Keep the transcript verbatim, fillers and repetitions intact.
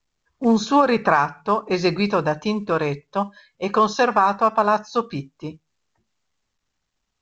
Un suo ritratto, eseguito da Tintoretto, è conservato a Palazzo Pitti.